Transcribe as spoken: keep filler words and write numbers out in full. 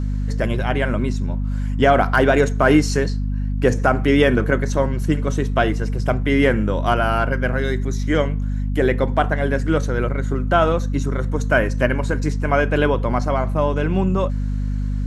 Este año harían lo mismo. Y ahora hay varios países que están pidiendo, creo que son cinco o seis países, que están pidiendo a la red de radiodifusión que le compartan el desglose de los resultados, y su respuesta es: tenemos el sistema de televoto más avanzado del mundo.